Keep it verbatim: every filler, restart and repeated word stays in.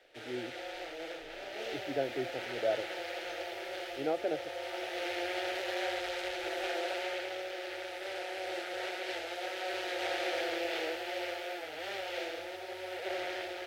if you, if you don't do something about it. You're not going to...